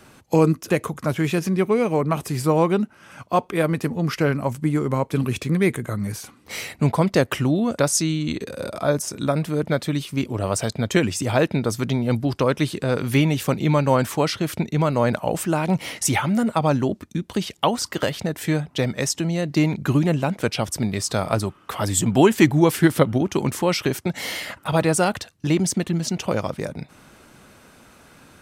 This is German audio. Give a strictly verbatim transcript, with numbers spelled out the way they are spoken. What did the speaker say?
Und der guckt natürlich jetzt in die Röhre und macht sich Sorgen, ob er mit dem Umstellen auf Bio überhaupt den richtigen Weg gegangen ist. Nun kommt der Clou, dass Sie als Landwirt natürlich, oder was heißt natürlich, Sie halten, das wird in Ihrem Buch deutlich, wenig von immer neuen Vorschriften, immer neuen Auflagen. Sie haben dann aber Lob übrig ausgerechnet für Cem Özdemir, den grünen Landwirtschaftsminister, also quasi Symbolfigur für Verbote und Vorschriften. Aber der sagt, Lebensmittel müssen teurer werden.